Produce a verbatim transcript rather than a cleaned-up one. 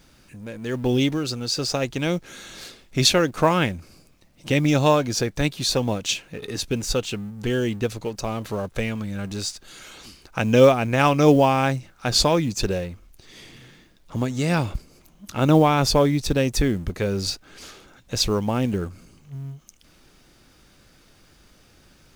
they're believers, and it's just like, you know, he started crying. He gave me a hug and said, thank you so much. It's been such a very difficult time for our family, and I just, I know, I now know why I saw you today. I'm like, yeah, I know why I saw you today too, because it's a reminder